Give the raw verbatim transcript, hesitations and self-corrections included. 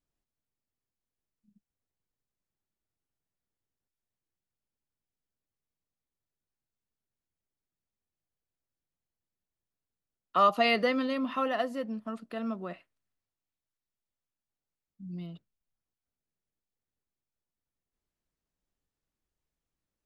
اه، فهي دايما ليا محاولة ازيد من حروف الكلمة بواحد. ماشي.